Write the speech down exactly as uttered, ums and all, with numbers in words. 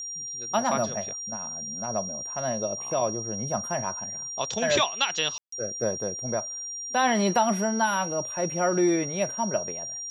啊，那倒没有，那那倒没有，他那个票就是你想看啥看啥。哦，通票那真好。对对对，通票。但是你当时那个排片率，你也看不了别的。